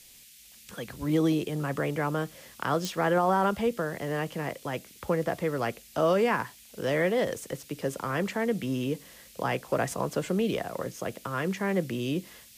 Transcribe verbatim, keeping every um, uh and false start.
like really in my brain drama, I'll just write it all out on paper, and then I can like point at that paper like, oh yeah, there it is. It's because I'm trying to be like what I saw on social media, or it's like I'm trying to be